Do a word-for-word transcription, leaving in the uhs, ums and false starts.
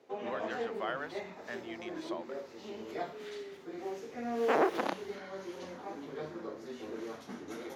or there's a virus and you need to solve it.